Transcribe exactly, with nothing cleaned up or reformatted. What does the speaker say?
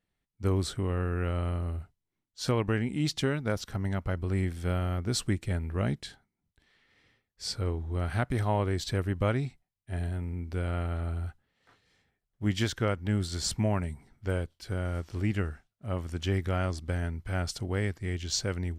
those who are uh, celebrating Easter, that's coming up, I believe, uh, this weekend, right? So uh, happy holidays to everybody. And uh, we just got news this morning that uh, the leader of the J. Geils Band passed away at the age of seventy,